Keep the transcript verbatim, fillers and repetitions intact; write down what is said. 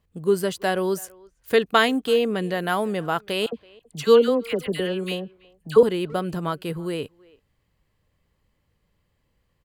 گذشتہ روز فلپائن کے منڈاناؤ میں واقع جولو کیتھیڈرل میں دوہرے بم دھماکے ہوئے۔